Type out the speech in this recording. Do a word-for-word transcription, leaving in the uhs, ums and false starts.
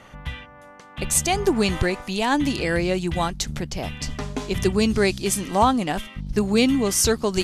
Extend the windbreak beyond the area you want to protect. If the windbreak isn't long enough, the wind will circle the